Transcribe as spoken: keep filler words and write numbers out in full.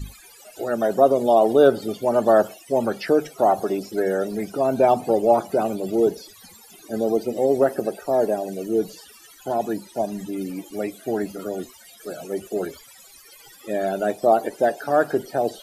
where my brother-in-law lives is one of our former church properties there, and we've gone down for a walk down in the woods, and there was an old wreck of a car down in the woods, probably from the late forties or early, yeah, late forties. And I thought, if that car could tell